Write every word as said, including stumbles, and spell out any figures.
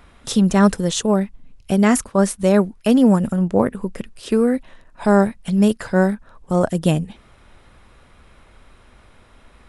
came down to the shore and asked was there anyone on board who could cure her and make her well again.